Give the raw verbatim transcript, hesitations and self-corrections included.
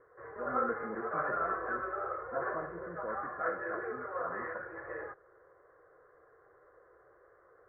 sondern mit dem Rücken zur Welt macht man sich um solche Kleinigkeiten keinen Kopf.